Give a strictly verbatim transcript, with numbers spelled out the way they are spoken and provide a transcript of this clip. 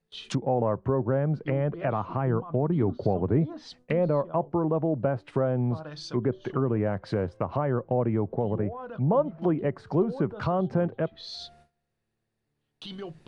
to all our programs and at a higher audio quality, and our upper-level best friends who get the early access, the higher audio quality, monthly exclusive content.